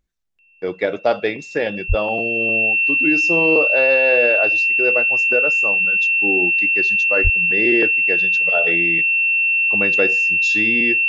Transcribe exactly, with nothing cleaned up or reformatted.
Eu quero estar bem em cena. Então, tudo isso é, a gente tem que levar em consideração, né? Tipo, o que que a gente vai comer, o que que a gente vai, como a gente vai se sentir.